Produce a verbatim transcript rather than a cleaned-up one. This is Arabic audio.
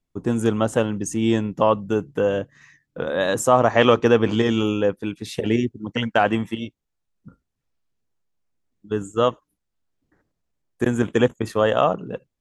وتنزل مثلا البسين، تقعد ت- آه، سهرة حلوة كده بالليل في في الشاليه في المكان اللي انت قاعدين فيه. بالظبط. تنزل تلف شوية اه.